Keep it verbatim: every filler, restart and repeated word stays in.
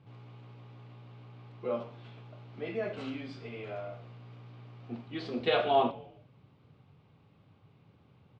Well, maybe I can use a uh, use some Teflon.